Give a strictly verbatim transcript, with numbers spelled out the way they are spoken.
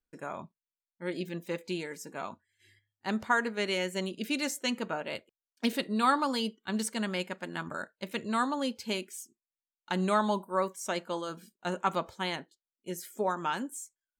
ago, or even fifty years ago. And part of it is, and if you just think about it, if it normally, I'm just going to make up a number. If it normally takes a normal growth cycle of, of a plant is four months,